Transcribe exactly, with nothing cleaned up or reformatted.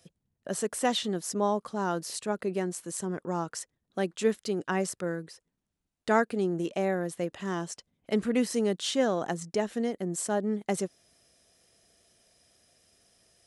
A succession of small clouds struck against the summit rocks like drifting icebergs, darkening the air as they passed and producing a chill as definite and sudden as if